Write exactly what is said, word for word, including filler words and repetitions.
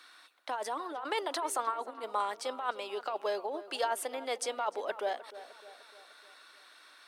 ဒါကြောင့်လာမယ့်၂၀၁၅ခုနှစ်မှာကျင်းပမယ့်ရွေးကောက်ပွဲကို ပီ အာರ್ စနစ်နဲ့ကျင်းပဖို့အတွက်